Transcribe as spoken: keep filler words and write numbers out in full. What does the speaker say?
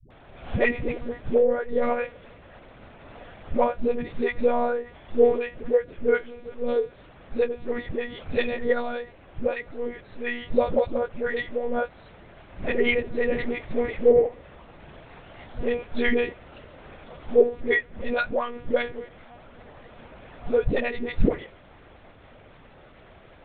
eighty-six point four eighty-eight, one seventy-six A, fourteen progressive versions of those, seventy-three P ten eighty-eight, that includes the side-by-side three D formats, and even ten eighty-six twenty-four in two D, all fit in that one bandwidth, so ten eighty-six twenty.